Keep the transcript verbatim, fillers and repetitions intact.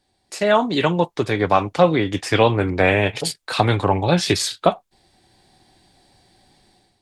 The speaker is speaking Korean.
체험 이런 것도 되게 많다고 얘기 들었는데 가면 그런 거 할 수 있을까?